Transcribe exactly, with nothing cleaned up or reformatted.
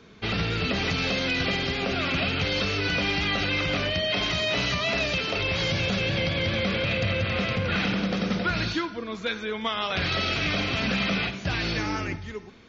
Belli più per non senso male.